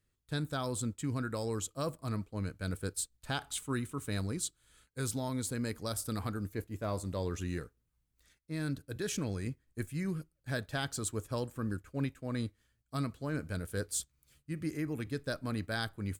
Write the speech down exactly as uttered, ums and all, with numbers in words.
ten thousand two hundred dollars of unemployment benefits tax-free for families as long as they make less than one hundred fifty thousand dollars a year. And additionally, if you had taxes withheld from your twenty twenty unemployment benefits, you'd be able to get that money back when you